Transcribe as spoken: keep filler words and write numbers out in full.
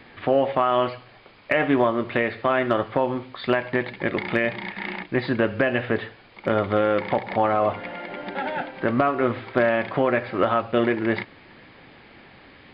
four files, every one of them plays fine, not a problem. Select it, it'll play. This is the benefit of uh, Popcorn Hour. The amount of uh, codecs that they have built into this